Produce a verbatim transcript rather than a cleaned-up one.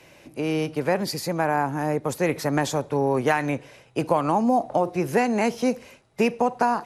Η κυβέρνηση σήμερα υποστήριξε μέσω του Γιάννη Οικονόμου ότι δεν έχει τίποτα